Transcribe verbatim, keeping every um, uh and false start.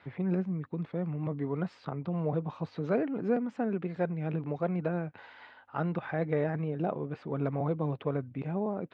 في حين لازم يكون فاهم، هُم بيبقوا ناس عندهم موهبة خاصة زي ال زي مثلًا اللي بيغني، هل المغني ده عنده حاجة يعني لأ، بس والّا موهبة هو اتولد بيها؟ هو